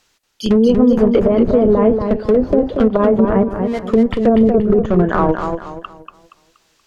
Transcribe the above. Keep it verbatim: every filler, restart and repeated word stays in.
Die Nieren sind eventuell leicht vergrößert und weisen einzelne punktförmige Blutungen auf.